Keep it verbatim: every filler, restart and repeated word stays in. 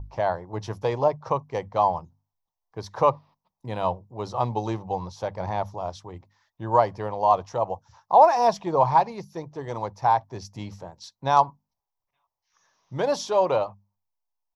carry, which if they let Cook get going, because Cook, you know, was unbelievable in the second half last week. You're right. They're in a lot of trouble. I want to ask you, though, how do you think they're going to attack this defense? Now, Minnesota